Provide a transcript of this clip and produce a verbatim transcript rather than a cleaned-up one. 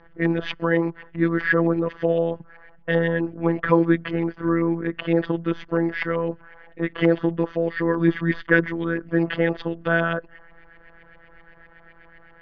in the spring, you a show in the fall. And when COVID came through, it canceled the spring show. It canceled the fall show, or at least rescheduled it, then canceled that.